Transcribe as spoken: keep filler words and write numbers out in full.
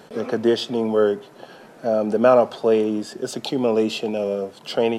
The conditioning work, um, the amount of plays, it's accumulation of training.